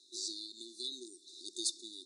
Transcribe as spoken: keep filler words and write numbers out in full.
November at this point.